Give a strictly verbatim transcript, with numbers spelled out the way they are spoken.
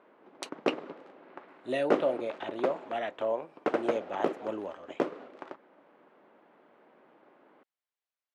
Lew tonge ariyo maratong' nie bath moluorore.